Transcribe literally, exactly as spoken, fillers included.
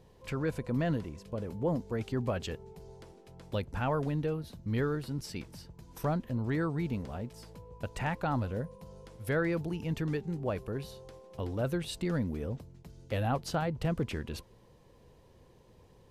Terrific amenities, but it won't break your budget. Like power windows, mirrors and seats, front and rear reading lights, a tachometer, variably intermittent wipers, a leather steering wheel, an outside temperature display.